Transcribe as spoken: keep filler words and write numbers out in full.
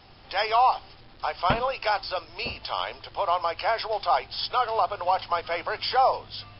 Day off. I finally got some me time to put on my casual tights, snuggle up, and watch my favorite shows.